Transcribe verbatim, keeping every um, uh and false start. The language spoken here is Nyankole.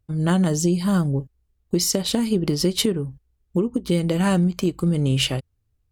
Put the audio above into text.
munana z'eihangwe kuhisa shaaha ibiri z'ekiro gurikugyendera aha miti ikumi n'eshatu.